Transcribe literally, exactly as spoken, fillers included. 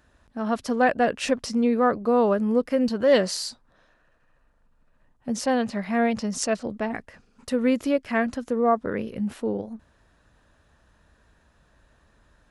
I'll have to let that trip to New York go and look into this." And Senator Harrington settled back to read the account of the robbery in full.